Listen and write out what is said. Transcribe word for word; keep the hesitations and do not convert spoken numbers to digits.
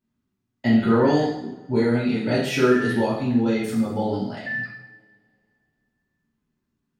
And girl wearing a red shirt is walking away from a bowling lane.